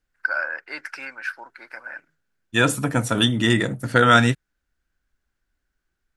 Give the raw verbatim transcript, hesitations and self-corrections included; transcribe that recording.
ثمانية كيه مش فور كيه كمان. يا اسطى ده كان سبعين جيجا، انت فاهم يعني ايه؟